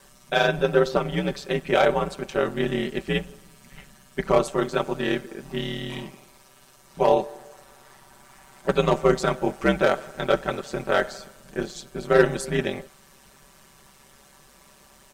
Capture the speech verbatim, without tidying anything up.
And then there are some Unix A P I ones which are really iffy, because, for example, the the well, I don't know, for example, printf and that kind of syntax is is very misleading.